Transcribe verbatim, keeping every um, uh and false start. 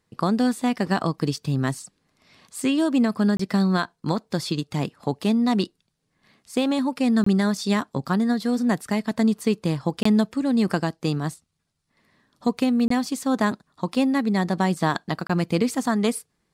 近藤沙耶香がお送りしています。水曜日のこの時間はもっと知りたい保険ナビ。生命保険の見直しやお金の上手な使い方について保険のプロに伺っています。保険見直し相談、保険ナビのアドバイザー、中亀照久さんです。